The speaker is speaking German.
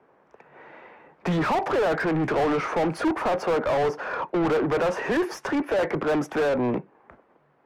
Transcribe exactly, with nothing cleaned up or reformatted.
Die Haupträder können hydraulisch vom Zugfahrzeug aus oder über das Hilfstriebwerk gebremst werden.